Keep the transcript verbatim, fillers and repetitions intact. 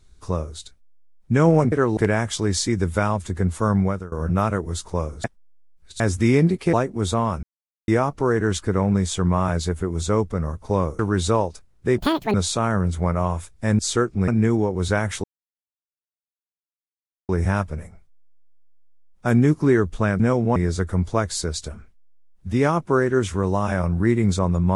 closed. No one could actually see the valve to confirm whether or not it was closed. As the indicator light was on, the operators could only surmise if it was open or closed. The result, they panicked when the sirens went off, and certainly knew what was actually happening. A nuclear plant no one is a complex system. The operators rely on readings on the